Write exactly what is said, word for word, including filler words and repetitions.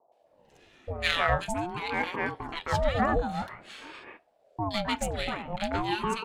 Now, let's explain. Let's explain.